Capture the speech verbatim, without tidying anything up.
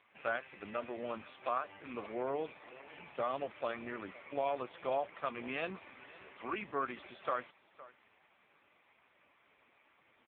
back to the number one spot in the world. Donald playing nearly flawless golf coming in. Three birdies to start.